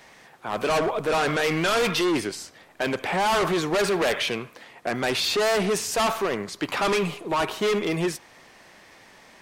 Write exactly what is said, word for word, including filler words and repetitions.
uh, that, I, that I may know Jesus and the power of his resurrection and may share his sufferings, becoming like him in his